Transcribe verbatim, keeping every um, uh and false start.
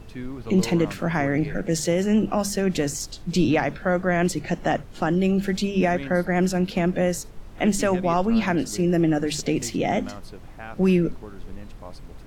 intended for hiring purposes, and also just D E I programs. We cut that funding for D E I programs on campus. And so while we haven't seen them in other states yet, we